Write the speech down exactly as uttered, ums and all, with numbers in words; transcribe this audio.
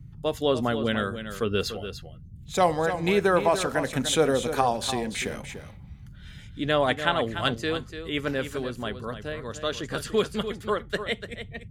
Buffalo's, Buffalo's my winner, my winner for this for one. This one. So, we're, so neither, neither of us are going to consider, consider the Coliseum, the Coliseum show. show. You know, I kind of want to, even if it was my birthday, or especially because it was my birthday.